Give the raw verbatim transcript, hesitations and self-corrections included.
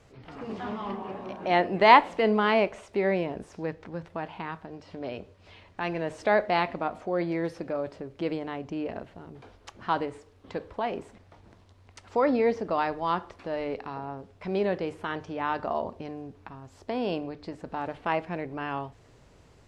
And that's been my experience with, with what happened to me. I'm going to start back about four years ago to give you an idea of um, how this took place. Four years ago, I walked the uh, Camino de Santiago in uh, Spain, which is about a five hundred mile